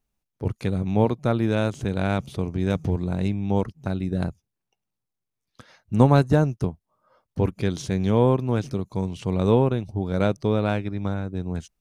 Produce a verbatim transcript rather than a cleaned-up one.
porque la mortalidad será absorbida por la inmortalidad. No más llanto, porque el Señor nuestro Consolador enjugará toda lágrima de nuestra